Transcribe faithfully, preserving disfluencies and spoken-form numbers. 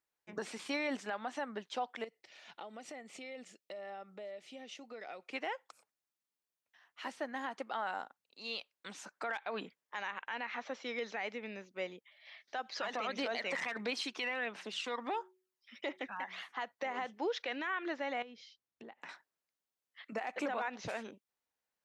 بس cereals لو مثلًا بالchocolate أو مثلًا cereals آآ ب فيها sugar أو كده حاسة إنها هتبقى ي مسكّرة أوي. أنا أنا حاسة cereals عادي بالنسبة لي. طب سؤال تاني، هتقعدي سؤال تاني. تخربشي كده في الشوربة؟ مش عارفة. هت قولي. هتبوش كأنها عاملة زي العيش. لأ. ده أكل طب بط. عندي سؤال